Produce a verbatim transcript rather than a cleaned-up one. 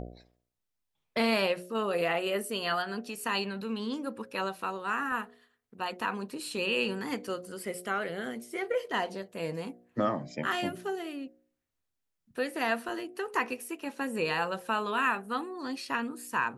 É, foi. Aí, assim, ela não quis sair no domingo porque ela falou: ah, vai estar muito cheio, né? Todos os restaurantes. E é verdade até, né? Não, Aí eu cem por cento. falei: pois é, eu falei: então tá, o que que você quer fazer? Aí ela falou: ah, vamos lanchar no sábado.